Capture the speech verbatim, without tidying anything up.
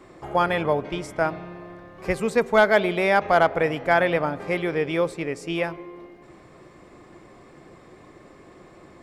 Juan el Bautista, Jesús se fue a Galilea para predicar el Evangelio de Dios y decía: